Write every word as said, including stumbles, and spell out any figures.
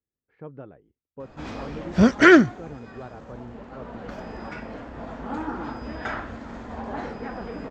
शब्दलाई पछि करणद्वारा पनि